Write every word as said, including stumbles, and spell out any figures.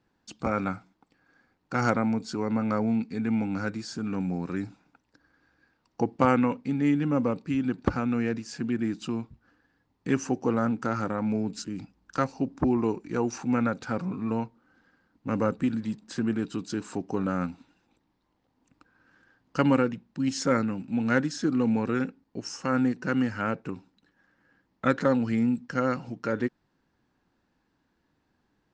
Spala ka hara motse wa Mangaung e le Monghadi Sello More. Kopano e ne le mabapi le phano ya ditshebeletso e fokolang ka hara motse ka kgopolo ya ho fumana tharollo mabapi le ditshebeletso tse fokolang. Ka mora dipuisano, Monghadi Sello More o fane ka mehato a tlang ho e nka ho ka